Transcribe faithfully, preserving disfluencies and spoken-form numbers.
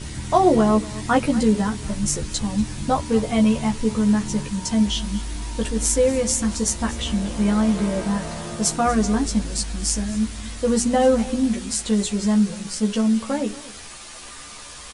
"Oh well, I can do that then," said Tom, not with any epigrammatic intention, but with serious satisfaction at the idea that, as far as Latin was concerned, there was no hindrance to his resembling Sir John Craik.